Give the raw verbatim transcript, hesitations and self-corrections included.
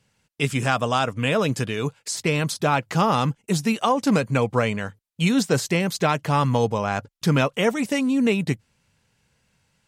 If you have a lot of mailing to do, Stamps dot com is the ultimate no-brainer. Use the Stamps dot com mobile app to mail everything you need to